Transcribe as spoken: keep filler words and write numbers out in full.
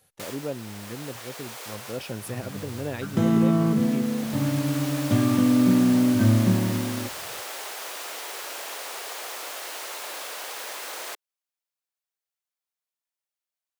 تقريبًا من ضمن الحاجات اللي ما باقدرش أنساها أبدًا إن أنا عيد ميلادي دايمًا بييجي